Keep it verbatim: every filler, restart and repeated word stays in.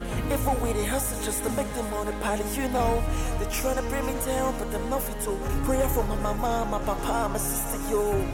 If I'm with it, hustle just to make them money party, you know. They tryna bring me down, but I'm nothing to. Prayer for my mama, my papa, my sister, yo.